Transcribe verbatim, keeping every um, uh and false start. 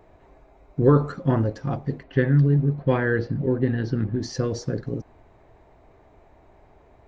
Work on the topic generally requires an organism whose cell cycle is